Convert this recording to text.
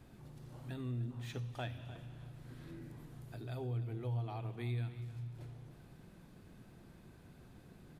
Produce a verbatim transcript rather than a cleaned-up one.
من شقين. الأول باللغة العربية